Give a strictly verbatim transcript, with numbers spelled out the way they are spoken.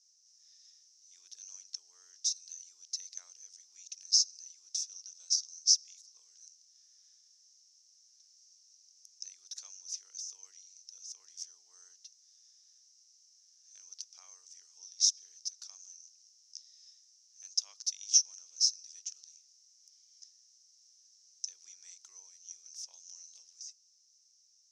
you would anoint the words, and that you would take out every weakness, and that you would fill the vessel and speak, Lord, and that you would come with your authority, the authority of your word, and with the power of your Holy Spirit to come and, and talk to each one of us individually, that we may grow in you and fall more in love with you.